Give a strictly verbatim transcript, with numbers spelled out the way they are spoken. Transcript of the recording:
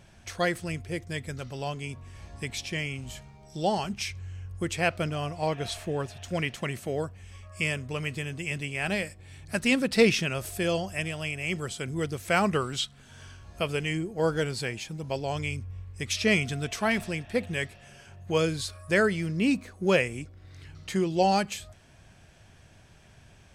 Trifling Picnic and the Belonging Exchange launch, which happened on August fourth, twenty twenty-four in Bloomington, Indiana, at the invitation of Phil and Elaine Amerson, who are the founders of the new organization, the Belonging Exchange. And the Trifling Picnic was their unique way to launch